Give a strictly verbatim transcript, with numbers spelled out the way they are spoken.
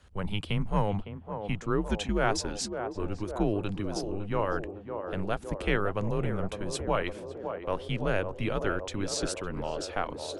When he came home, he drove the two asses, loaded with gold, into his little yard, and left the care of unloading them to his wife, while he led the other to his sister-in-law's house.